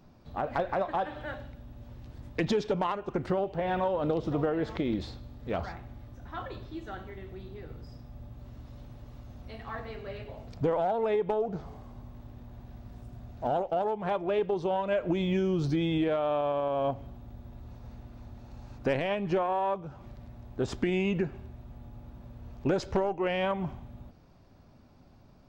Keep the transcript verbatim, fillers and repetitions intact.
I, I, I don't, I, it's just to monitor the control panel, and those are the various keys. Yes. Right. So how many keys on here did we use? And are they labeled? They're all labeled. All, all of them have labels on it. We use the uh, the hand jog, the speed, list program.